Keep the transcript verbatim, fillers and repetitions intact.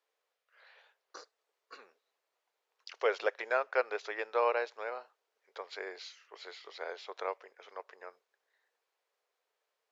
Pues la clínica donde estoy yendo ahora es nueva, entonces, pues es, o sea, es otra opinión, es una opinión